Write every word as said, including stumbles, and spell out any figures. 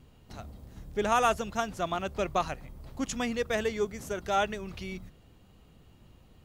था। फिलहाल आजम खान जमानत पर बाहर हैं। कुछ महीने पहले योगी सरकार ने उनकी